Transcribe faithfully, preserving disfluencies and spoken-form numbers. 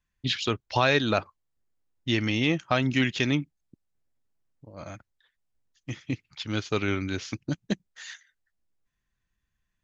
Hiçbir soru. Paella yemeği hangi ülkenin... Vay, kime soruyorum diyorsun.